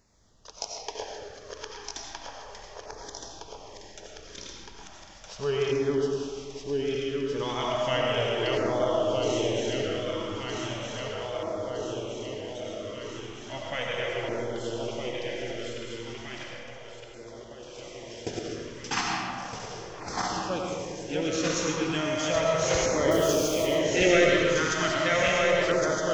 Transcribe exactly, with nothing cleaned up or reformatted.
Three nukes, three nukes, and I'll have to find it. You always said sleeping down the south. Anyway, that's my